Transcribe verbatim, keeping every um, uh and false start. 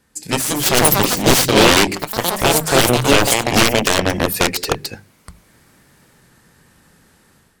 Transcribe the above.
ist wissenschaftlich nicht belegt, dass Technik irgendeinen Effekt hätte.